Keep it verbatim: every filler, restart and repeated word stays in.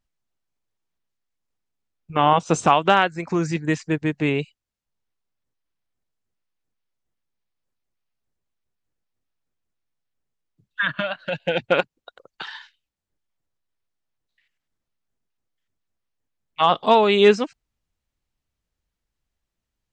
Nossa, saudades, inclusive, desse B B B. Oh, e eles não